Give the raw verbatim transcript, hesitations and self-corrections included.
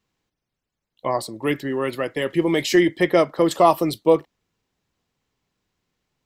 Awesome. Great three words right there. People, make sure you pick up Coach Coughlin's book.